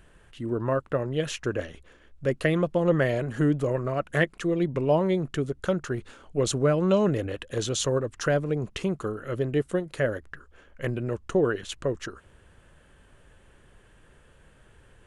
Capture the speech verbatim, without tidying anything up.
He remarked on yesterday, they came upon a man who, though not actually belonging to the country, was well known in it as a sort of traveling tinker of indifferent character, and a notorious poacher.